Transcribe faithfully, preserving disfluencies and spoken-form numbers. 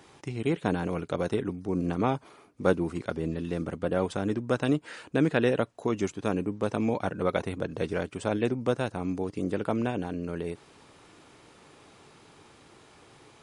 hiriir kanaan wal qabatee lubbuun namaa baduu fi qabeenyallee barbadaa'uu isaanii dubbatanii namni kalee rakkoo jirtu taane dubbatammoo ardha baqatee baddaa jiraachuu isaallee dubbata. Taambootiin jalqabnaa naannolee